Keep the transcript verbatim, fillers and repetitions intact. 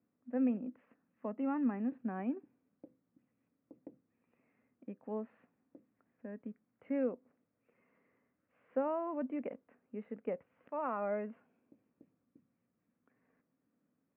the minutes. forty-one minus nine equals thirty-two. So what do you get? You should get four hours.